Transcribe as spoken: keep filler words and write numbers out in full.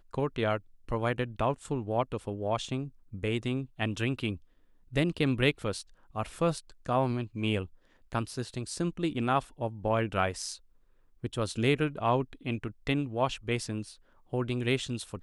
courtyard provided doubtful water for washing, bathing, and drinking. Then came breakfast, our first government meal, consisting simply enough of boiled rice, which was ladled out into tin wash basins holding rations for